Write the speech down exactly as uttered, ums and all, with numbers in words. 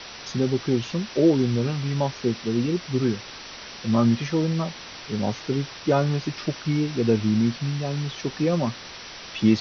İçine bakıyorsun, o oyunların remastered'ları gelip duruyor. Bunlar müthiş oyunlar. Remastered gelmesi çok iyi ya da remake'inin gelmesi çok iyi ama P S